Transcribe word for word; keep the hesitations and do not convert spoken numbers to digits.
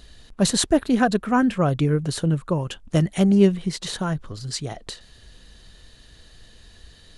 I suspect he had a grander idea of the Son of God than any of his disciples as yet.